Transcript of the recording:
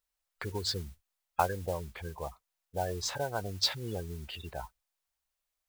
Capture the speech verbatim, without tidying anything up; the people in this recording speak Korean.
그곳은 아름다운 별과 나의 사랑하는 창이 열린 길이다.